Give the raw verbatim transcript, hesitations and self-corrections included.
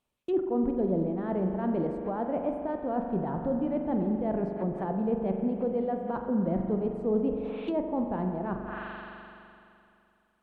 Il compito di allenare entrambe le squadre è stato affidato direttamente al responsabile tecnico della S V A Umberto Vezzosi, che accompagnerà